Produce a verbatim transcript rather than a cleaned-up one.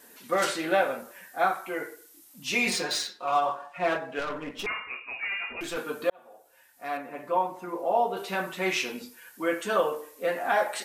verse eleven, after Jesus uh, had uh, rejected the devil and had gone through all the temptations, we're told in Acts